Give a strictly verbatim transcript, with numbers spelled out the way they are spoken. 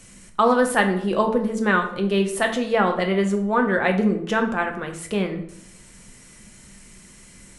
All of a sudden, he opened his mouth and gave such a yell that it is a wonder I didn't jump out of my skin.